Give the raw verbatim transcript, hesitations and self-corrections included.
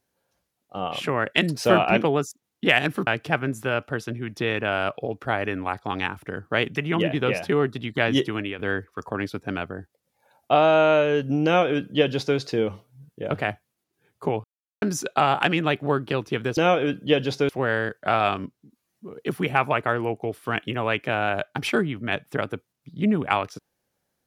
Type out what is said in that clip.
Um, sure. And so for people listening, yeah, and for uh, Kevin's the person who did uh, Old Pride and Lack Long After, right? Did you only yeah, do those yeah. two, or did you guys yeah. do any other recordings with him ever? Uh, no, it, yeah, just those two. Yeah. Okay, cool. Uh, I mean, like, we're guilty of this. No, it, yeah, just those. Where um, if we have like our local friend, you know, like uh, I'm sure you've met throughout the, you knew Alex.